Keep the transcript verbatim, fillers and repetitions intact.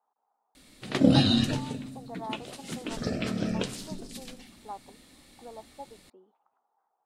In the Radican River, also experienced flooding to a lesser degree.